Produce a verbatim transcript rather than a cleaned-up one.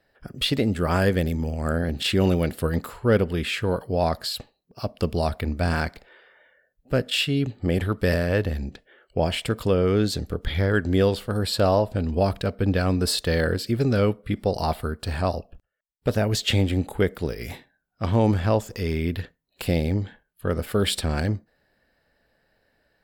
She didn't drive anymore, and she only went for incredibly short walks up the block and back. But she made her bed and washed her clothes and prepared meals for herself and walked up and down the stairs, even though people offered to help. But that was changing quickly. A home health aide came for the first time.